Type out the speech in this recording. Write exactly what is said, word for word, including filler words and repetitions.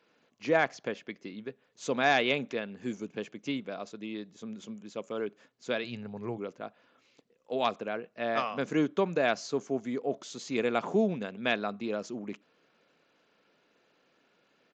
Jacks perspektiv, som är egentligen huvudperspektivet, alltså det är som, som vi sa förut, så är det inre monologer och allt det där. Och allt det där. Eh, ja. Men förutom det så får vi också se relationen mellan deras olika